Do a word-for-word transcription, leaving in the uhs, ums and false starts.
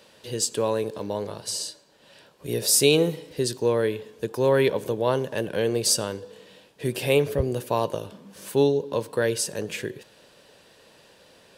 his dwelling among us. We have seen his glory, the glory of the one and only Son, who came from the Father, full of grace and truth.